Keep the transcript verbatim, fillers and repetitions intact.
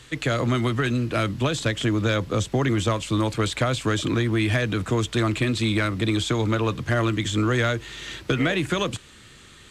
I mean, we've been uh, blessed, actually, with our, our sporting results for the North West Coast recently. We had, of course, Dion Kenzie uh, getting a silver medal at the Paralympics in Rio. But yeah. Maddie Phillips...